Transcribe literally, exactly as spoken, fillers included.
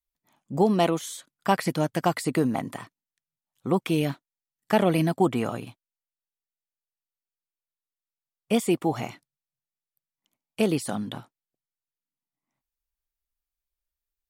Gummerus kaksituhattakaksikymmentä. Lukija Karoliina Kudioi. Esipuhe. Elisondo.